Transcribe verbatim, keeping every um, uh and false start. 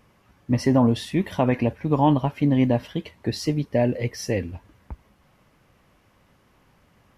Mais c'est dans le sucre avec la plus grande raffinerie d'Afrique que Cevital excelle.